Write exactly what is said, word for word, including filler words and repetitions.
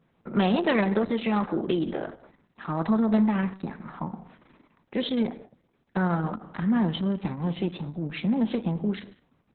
每一个人都是需要鼓励的。好，偷偷跟大家讲哈，就是呃，阿嬷有时候讲那个睡前故事，那个睡前故事